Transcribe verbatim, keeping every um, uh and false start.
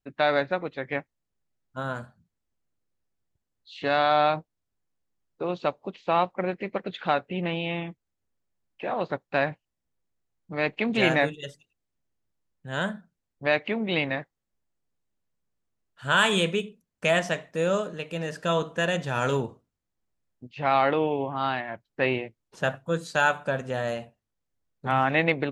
इतना वैसा पूछा क्या? हाँ। अच्छा, तो सब कुछ साफ कर देती पर कुछ खाती नहीं है। क्या हो सकता है? वैक्यूम जादू क्लीनर। जैसे। हाँ। Vacuum cleaner. हाँ, ये भी कह सकते हो, लेकिन इसका उत्तर है झाड़ू। झाड़ू। हाँ यार, सही है। सब कुछ साफ कर जाए। हाँ नहीं नहीं,